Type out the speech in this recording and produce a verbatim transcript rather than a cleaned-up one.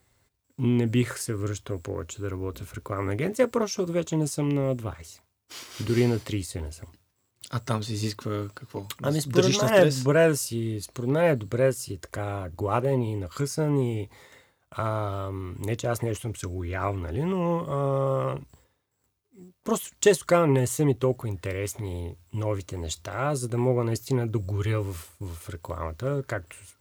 не бих се връщал повече да работя в рекламна агенция, просто защото вече не съм на двайсет. Дори на трийсет не съм. А там се изисква какво? Ами според мен е добре да си, според мен е добре да си така гладен и нахъсан и а, не че аз нещо съм се уял, нали, но а, просто често казвам, не са ми толкова интересни новите неща, за да мога наистина да горя в, в рекламата, както